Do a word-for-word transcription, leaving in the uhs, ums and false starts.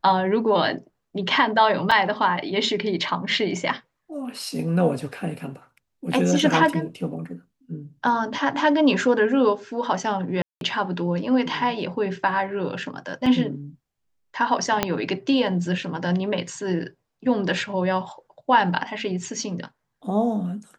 呃，如果你看到有卖的话，也许可以尝试一下。哦，行，那我就看一看吧。我哎，其觉得这还挺实它跟挺有帮助的。嗯，嗯，它它跟你说的热敷好像原理差不多，因为它嗯也会发热什么的，但是嗯它好像有一个垫子什么的，你每次用的时候要换吧，它是一次性的。哦，